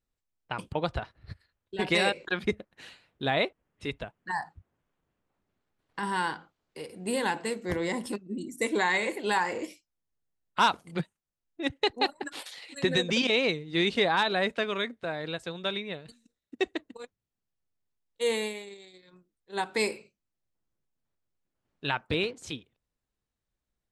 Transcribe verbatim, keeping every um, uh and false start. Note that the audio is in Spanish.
Tampoco está. La Queda T. ¿La E? Sí está. La- ajá. Eh, dije la T, pero ya que me dices la E, la E. Ah, Bueno, te bueno, entendí, E. Yo dije, ah, la E está correcta, en la segunda línea. bueno. Eh, la P. La P, sí.